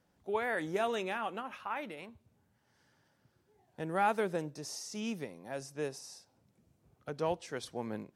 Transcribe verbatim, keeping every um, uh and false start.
square, yelling out, not hiding. And rather than deceiving, as this adulterous woman